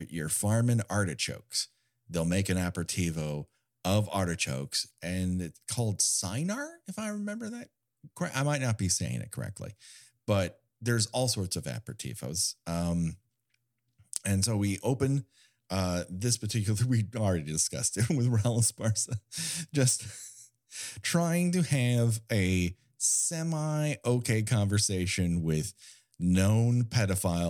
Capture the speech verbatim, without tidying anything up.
you're farming artichokes. They'll make an aperitivo of artichokes, and it's called Cynar, if I remember that correct. I might not be saying it correctly, but there's all sorts of aperitivos. Um, and so we open uh, this particular, we already discussed it with Raul Esparza, just trying to have a semi-okay conversation with known pedophile